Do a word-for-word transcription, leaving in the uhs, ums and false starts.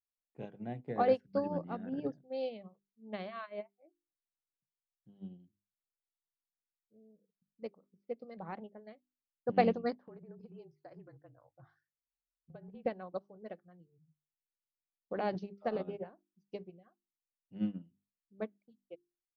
करना क्या है और एक तो समझ में नहीं आ अभी रहा है। उसमें नया आया है। हुँ। उम, देखो इससे तुम्हें बाहर निकलना है, तो पहले हुँ। तुम्हें थोड़े दिनों के लिए इंस्टा ही बंद करना होगा। बंद ही करना होगा, फ़ोन में रखना नहीं है। थोड़ा अजीब-सा हाँ। लगेगा उसके बिना। हुँ। बट ठीक है।